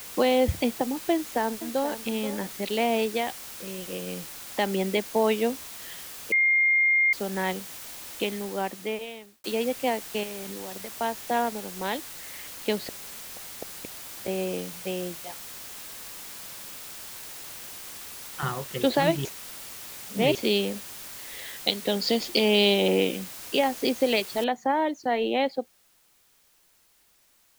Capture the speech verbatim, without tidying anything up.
Pues estamos pensando en hacerle a ella eh, también de pollo personal, que en lugar de, ella dice que, que en lugar de pasta normal, que use de, de ella. Ah, ok, ¿Tú sabes? también. ¿Ves? Sí. Entonces, eh, y así se le echa la salsa y eso,